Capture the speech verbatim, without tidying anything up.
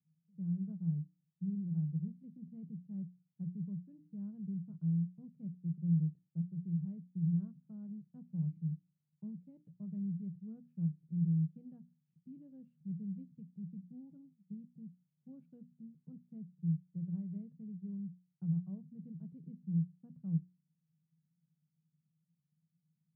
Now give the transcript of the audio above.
sozialen Bereich. Neben ihrer beruflichen Tätigkeit hat sie vor fünf Jahren den Verein Enquête gegründet, was so viel heißt wie Nachfragen, Erforschen. Enquête organisiert Workshops, in denen Kinder spielerisch mit den wichtigsten Figuren, Riten, Vorschriften und Festen der drei Weltreligionen, aber auch mit dem Atheismus vertraut